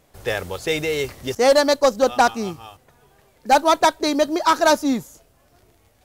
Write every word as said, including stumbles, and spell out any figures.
Terbo, say they. Say they make us do tacky. That one tacky make me aggressive.